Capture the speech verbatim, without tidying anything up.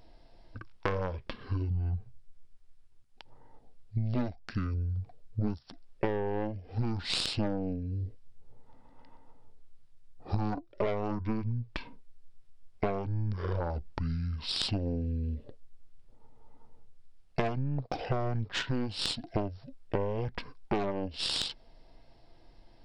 at him, looking with all her soul, her ardent, unhappy soul, unconscious of aught else